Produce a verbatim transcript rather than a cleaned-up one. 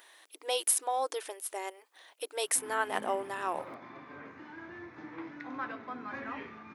It made small difference then. It makes none at all now. 엄마 몇 번 마셔?